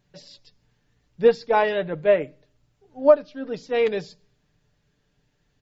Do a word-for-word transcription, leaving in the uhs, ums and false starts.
this guy in a debate. What it's really saying is,